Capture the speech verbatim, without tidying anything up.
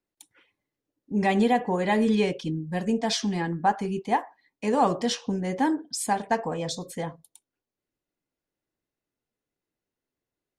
Gainerako eragileekin berdintasunean bat egitea edo hauteskundeetan zartakoa jasotzea.